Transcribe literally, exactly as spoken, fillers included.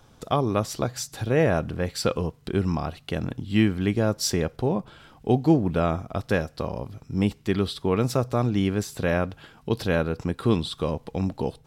alla slags träd växa upp ur marken, ljuvliga att se på och goda att äta av. Mitt i lustgården satte han livets träd och trädet med kunskap om gott